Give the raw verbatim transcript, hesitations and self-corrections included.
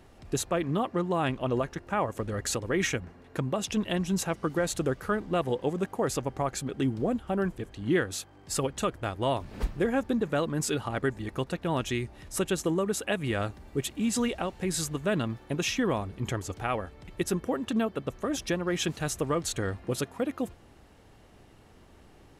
Despite not relying on electric power for their acceleration, combustion engines have progressed to their current level over the course of approximately one hundred fifty years, so it took that long. There have been developments in hybrid vehicle technology, such as the Lotus Evija, which easily outpaces the Venom and the Chiron in terms of power. It's important to note that the first generation Tesla Roadster was a critical